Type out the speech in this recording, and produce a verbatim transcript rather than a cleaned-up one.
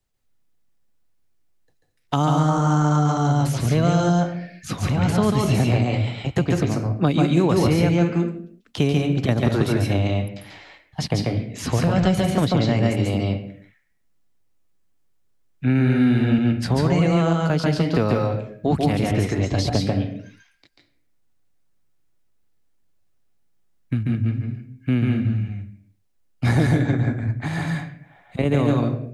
ああ、それは、それはそうですよね。特にその、まあ、要要は製薬系みたいなことですよね。確かに、それは大切かもしれないですね。うーん、それは会社にとっては大きなリスクですね、確かに。うんうんうんうんうんうんうん。えーでも、